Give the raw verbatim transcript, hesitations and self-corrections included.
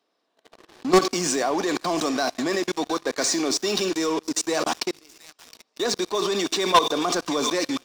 Not easy. I wouldn't count on that. Many people go to the casinos thinking they'll, it's their lucky day. Just because when you came out, the matatu was there, you